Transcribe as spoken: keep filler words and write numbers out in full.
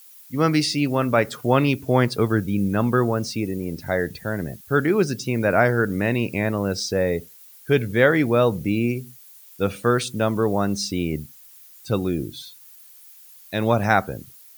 U M B C won by twenty points over the number one seed in the entire tournament. Purdue is a team that I heard many analysts say could very well be the first number one seed to lose. And what happened?